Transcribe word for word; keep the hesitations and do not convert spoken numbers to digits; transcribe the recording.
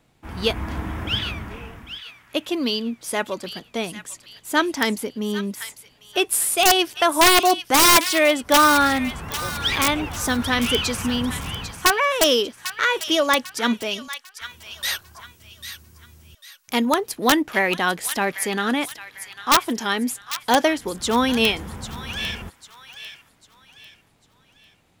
Yip. It can mean several different things. Sometimes it means, it's safe, the horrible badger is gone. And sometimes it just means, hooray, I feel like jumping. And once one prairie dog starts in on it, oftentimes others will join in.